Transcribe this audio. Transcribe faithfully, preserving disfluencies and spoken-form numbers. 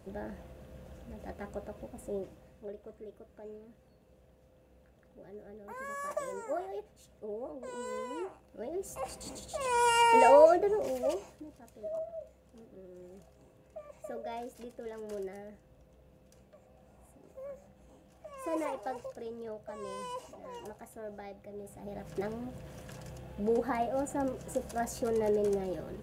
Diba? Natatakot ako kasi malikot-likot pa niya. Kung ano-ano ang kinakain. Uy, uy, oh, uy, uy, hello, dalo, oh, napapil ako. So guys, dito lang muna. Sana ipag-pray nyo kami na makasurvive kami sa hirap ng buhay o sa sitwasyon namin ngayon.